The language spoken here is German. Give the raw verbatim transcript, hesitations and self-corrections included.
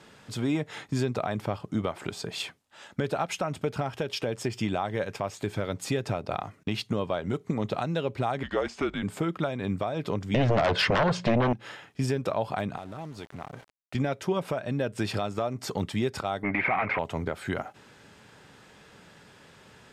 Sie sind einfach überflüssig. Mit Abstand betrachtet stellt sich die Lage etwas differenzierter dar. Nicht nur, weil Mücken und andere Plagegeister den Vöglein in Wald und Wiesen als Schmaus dienen, sie sind auch ein Alarmsignal. Die Natur verändert sich rasant und wir tragen die Verantwortung dafür.